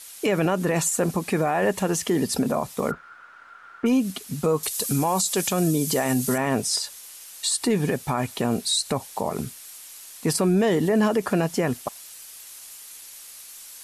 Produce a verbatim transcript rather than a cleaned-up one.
Även adressen på kuvertet hade skrivits med dator. Big Booked Masterton Media and Brands, Stureparken, Stockholm. Det som möjligen hade kunnat hjälpa